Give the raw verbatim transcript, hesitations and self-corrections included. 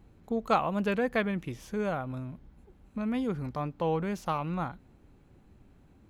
กูกะว่ามันจะได้กลายเป็นผีเสื้อมึงมันไม่อยู่ถึงตอนโตด้วยซ้ำอ่ะ